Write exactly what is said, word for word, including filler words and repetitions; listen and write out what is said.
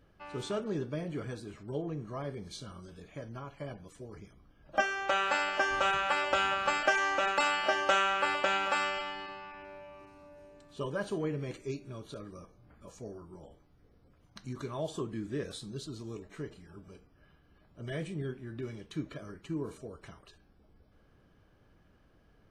So suddenly the banjo has this rolling driving sound that it had not had before him. So that's a way to make eight notes out of a, a forward roll. You can also do this, and this is a little trickier, but imagine you're, you're doing a two count, or two or four count.